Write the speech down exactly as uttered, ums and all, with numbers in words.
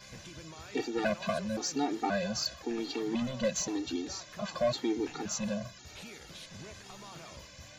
If their partner is not biased, whom we can really get synergies, of course we would consider.